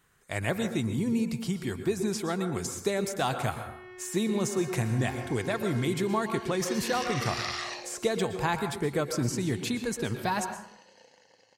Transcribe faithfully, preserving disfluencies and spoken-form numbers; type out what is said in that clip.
and everything you need to keep your business running with Stamps dot com. Seamlessly connect with every major marketplace and shopping cart. Schedule package pickups and see your cheapest and fast...